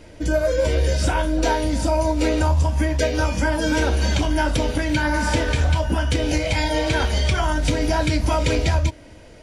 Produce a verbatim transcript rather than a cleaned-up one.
Sunday so we no coffee beg no friend. Come down something nice up until the end. France we a live and we a